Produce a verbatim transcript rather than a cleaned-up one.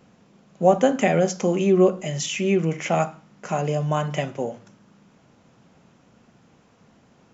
Watten Terrace Toh Yi Road and Sri Ruthra Kaliamman Temple